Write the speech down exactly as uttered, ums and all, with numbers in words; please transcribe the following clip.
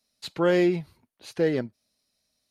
spray, stay in